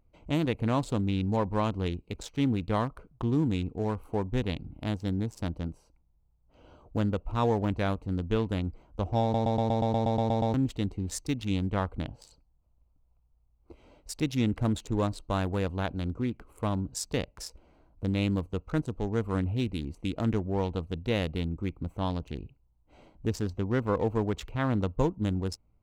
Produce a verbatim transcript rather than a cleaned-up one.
And it can also mean, more broadly, extremely dark, gloomy, or forbidding, as in this sentence. When the power went out in the building, the hall plunged into Stygian darkness. Stygian comes to us by way of Latin and Greek from Styx, the name of the principal river in Hades, the underworld of the dead in Greek mythology. This is the river over which Charon the boatman was